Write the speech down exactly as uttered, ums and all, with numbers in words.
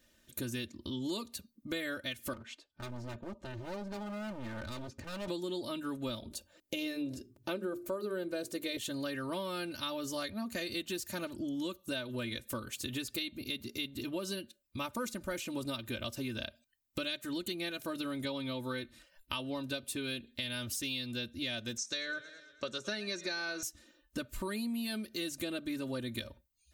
because it looked bare at first. I was like, what the hell is going on here? I was kind of a little underwhelmed. And under further investigation later on, I was like, okay, it just kind of looked that way at first. It just gave me, it, it, it wasn't, my first impression was not good, I'll tell you that. But after looking at it further and going over it, I warmed up to it, and I'm seeing that, yeah, that's there. But the thing is, guys, the premium is going to be the way to go.